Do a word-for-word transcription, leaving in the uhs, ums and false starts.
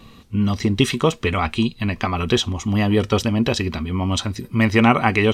no científicos, pero aquí en el camarote somos muy abiertos de mente, así que también vamos a mencionar a aquellos